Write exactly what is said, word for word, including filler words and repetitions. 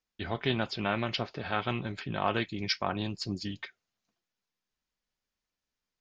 Die Hockeynationalmannschaft der Herren im Finale gegen Spanien zum Sieg.